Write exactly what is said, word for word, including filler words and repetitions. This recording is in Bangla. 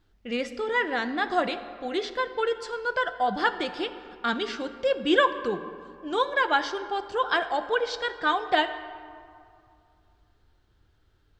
রেস্তোরাঁর রান্নাঘরে পরিষ্কার পরিচ্ছন্নতার অভাব দেখে আমি সত্যি বিরক্ত। নোংরা বাসনপত্র আর অপরিষ্কার কাউন্টার